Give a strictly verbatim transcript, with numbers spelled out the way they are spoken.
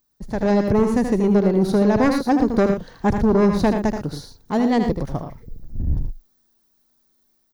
esta rueda de prensa cediéndole el uso de la voz al doctor Arturo Santa Cruz. Adelante, por favor.